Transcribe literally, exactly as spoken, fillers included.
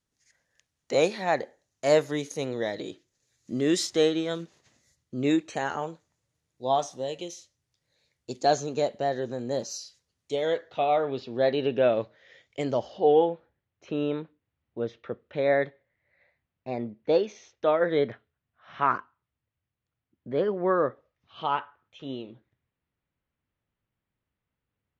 They had everything ready. New stadium, new town, Las Vegas. It doesn't get better than this. Derek Carr was ready to go, and the whole team was prepared, and they started hot. They were a hot team.